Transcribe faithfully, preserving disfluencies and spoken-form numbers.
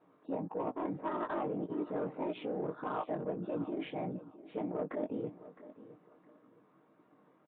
建国颁发二零一九三十五号的文件精神，全国各地